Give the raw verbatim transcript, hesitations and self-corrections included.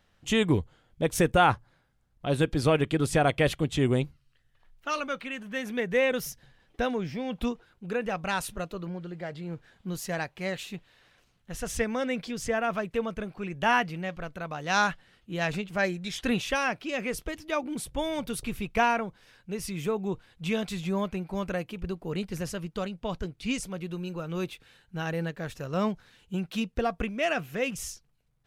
Tigo, como é que você tá? Mais um episódio aqui do Cearacast contigo, hein? Fala, meu querido Denis Medeiros, tamo junto, um grande abraço pra todo mundo ligadinho no Cearacast. Essa semana em que o Ceará vai ter uma tranquilidade, né, pra trabalhar, e a gente vai destrinchar aqui a respeito de alguns pontos que ficaram nesse jogo de antes de ontem contra a equipe do Corinthians, nessa vitória importantíssima de domingo à noite na Arena Castelão, em que pela primeira vez